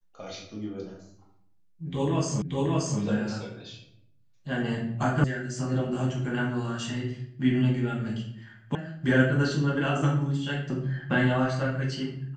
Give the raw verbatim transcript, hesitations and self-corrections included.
Karşılıklı güveni. Doğru aslında, doğru aslında Güzel ya. söyleşi. Yani arka ziyade sanırım daha çok önemli olan şey birbirine güvenmek. Bir arkadaşımla birazdan buluşacaktım. Ben yavaştan kaçayım.